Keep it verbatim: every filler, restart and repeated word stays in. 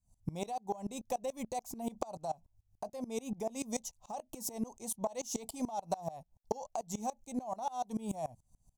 ਮੇਰਾ ਗੁਆਂਢੀ ਕਦੇ ਵੀ ਟੈਕਸ ਨਹੀਂ ਭਰਦਾ ਅਤੇ ਮੇਰੀ ਗਲੀ ਵਿੱਚ ਹਰ ਕਿਸੇ ਨੂੰ ਇਸ ਬਾਰੇ ਸ਼ੇਖੀ ਮਾਰਦਾ ਹੈ। ਉਹ ਅਜਿਹਾ ਘਿਨਾਉਣਾ ਆਦਮੀ ਹੈ।